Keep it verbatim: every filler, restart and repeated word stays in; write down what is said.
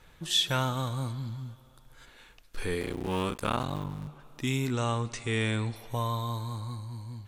想陪我到地老天荒。